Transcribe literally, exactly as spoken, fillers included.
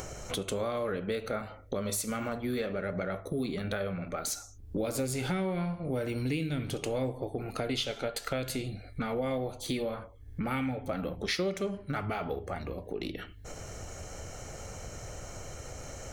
Watoto wao Rebeka wamesimama juu ya barabara kuu iendayo Mombasa. Wazazi hawa walimlinda mtoto wao kwa kumkalisha katikati, na wao wakiwa mama upande wa kushoto na baba upande wa kulia.